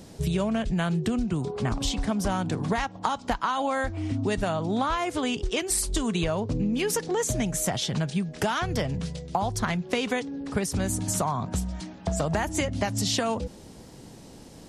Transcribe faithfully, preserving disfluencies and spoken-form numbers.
Fiona Nandundu. Now, she comes on to wrap up the hour with a lively in-studio music listening session of Ugandan all-time favorite Christmas songs. So that's it. That's the show.